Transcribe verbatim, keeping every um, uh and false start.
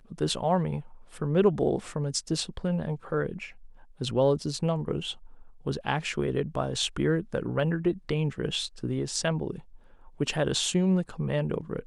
But this army, formidable from its discipline and courage, as well as its numbers, was actuated by a spirit that rendered it dangerous to the assembly, which had assumed the command over it.